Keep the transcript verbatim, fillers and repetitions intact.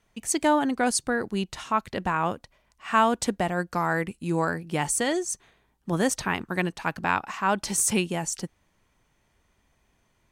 Weeks ago in a growth spurt, we talked about how to better guard your yeses. Well, this time we're going to talk about how to say yes to